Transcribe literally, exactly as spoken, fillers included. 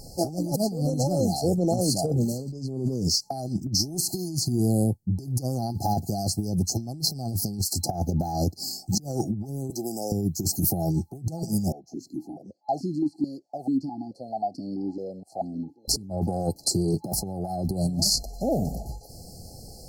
I mean, overnight, overnight, it is what it is. Um, Drewski is here. Big day on podcast. We have a tremendous amount of things to talk about. Joe, where do we know Drewski from? Where don't we know Drewski from? I see Drewski every time I turn on my television, from T-Mobile to Buffalo Wild Wings. Oh.